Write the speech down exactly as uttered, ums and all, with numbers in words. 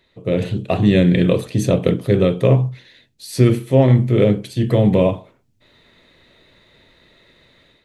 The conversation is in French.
s'appelle Alien et l'autre qui s'appelle Predator, se font un peu un petit combat.